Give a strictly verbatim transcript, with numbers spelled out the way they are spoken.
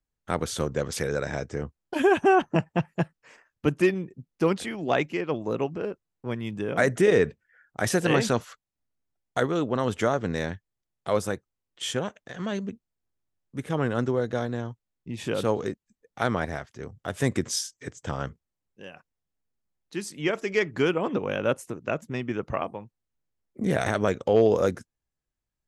I was so devastated that I had to. But didn't don't you like it a little bit when you do? I did. I said to hey. myself, I really when I was driving there, I was like, should I am I be, becoming an underwear guy now? You should. So it I might have to. I think it's it's time. Yeah. Just you have to get good underwear. That's the that's maybe the problem. Yeah, I have like old like